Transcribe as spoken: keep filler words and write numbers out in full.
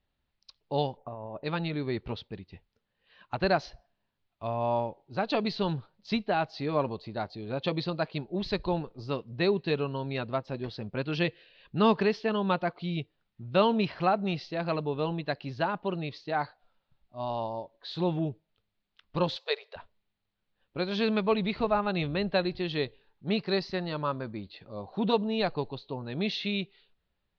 o, o evanjeliovej prosperite. A teraz o, začal by som citáciou, alebo citáciou, začal by som takým úsekom z Deuteronomia dvadsaťosem, pretože mnoho kresťanov má taký veľmi chladný vzťah, alebo veľmi taký záporný vzťah o, k slovu prosperita. Pretože sme boli vychovávaní v mentalite, že my, kresťania, máme byť chudobní ako kostolné myši,